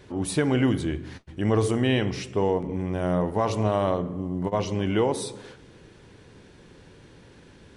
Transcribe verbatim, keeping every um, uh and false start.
Усе мы людзі, і мы разумеем, што важна, важны лёс